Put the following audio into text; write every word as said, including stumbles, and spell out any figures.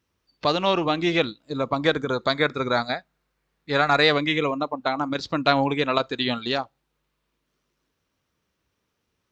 பதினோரு வங்கிகள் இதில் பங்கேற்கிற பங்கெடுத்துருக்குறாங்க. இதெல்லாம் நிறைய வங்கிகள் என்ன பண்ணிட்டாங்கன்னா மெர்ஜ் பண்ணிட்டாங்க. உங்களுக்கே நல்லா தெரியும் இல்லையா?